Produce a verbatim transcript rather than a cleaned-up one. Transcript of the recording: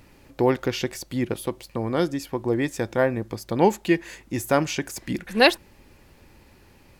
только Шекспира. Собственно, у нас здесь во главе театральной постановки и сам Шекспир. Знаешь,